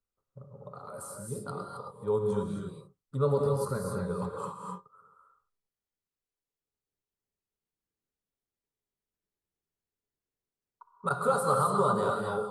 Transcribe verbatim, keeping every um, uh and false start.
わあ、すげえな、と。よんじゅうにん。今もっと少ないかもしれないけど。まあ、クラスの半分はね、あの、